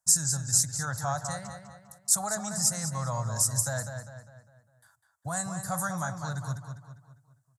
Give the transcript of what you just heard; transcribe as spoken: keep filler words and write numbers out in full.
pieces of the Securitate. So what I mean to say about all this is that when covering my political